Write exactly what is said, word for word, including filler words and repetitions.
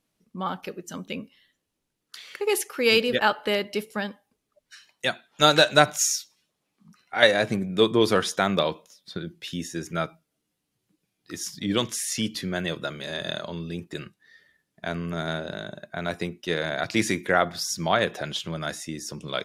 market with something, I guess, creative yeah. out there, different. Yeah, no, that that's. I I think th- those are standout sort of pieces. Not, it's you don't see too many of them uh, on LinkedIn, and uh, and I think uh, at least it grabs my attention when I see something like